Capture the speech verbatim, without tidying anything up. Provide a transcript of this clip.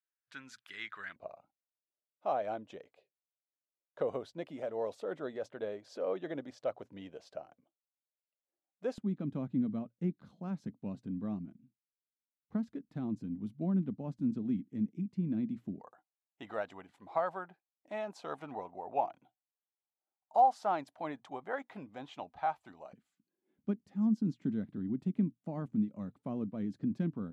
Justin's gay grandpa. Hi, I'm Jake. Co-host Nikki had oral surgery yesterday, so you're going to be stuck with me this time. This week I'm talking about a classic Boston Brahmin. Prescott Townsend was born into Boston's elite in eighteen ninety-four. He graduated from Harvard and served in World War One. All signs pointed to a very conventional path through life. But Townsend's trajectory would take him far from the arc followed by his contemporaries.